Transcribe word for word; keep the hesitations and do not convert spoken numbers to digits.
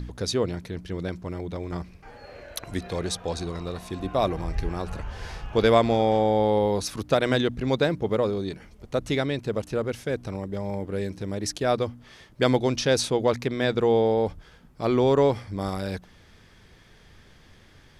occasioni, anche nel primo tempo ne ha avuta una Vittorio Esposito che è andato a fil di palo, ma anche un'altra. Potevamo sfruttare meglio il primo tempo, però devo dire, tatticamente partita perfetta, non abbiamo praticamente mai rischiato, abbiamo concesso qualche metro a loro, ma è...